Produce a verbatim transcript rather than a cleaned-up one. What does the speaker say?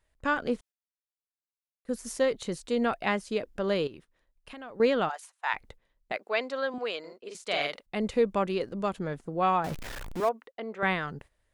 partly because the searchers do not as yet believe, cannot realise the fact, that Gwendolyn Wynne is dead and her body at the bottom of the Wye, robbed and drowned.